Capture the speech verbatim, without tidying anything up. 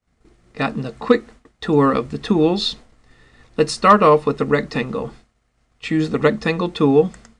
gotten a quick tour of the tools. Let's start off with the rectangle. Choose the rectangle tool,